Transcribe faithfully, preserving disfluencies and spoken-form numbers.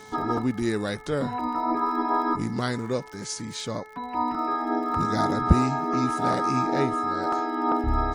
So what we did right there, we minored up that C sharp. We got a B, E flat, E, A flat.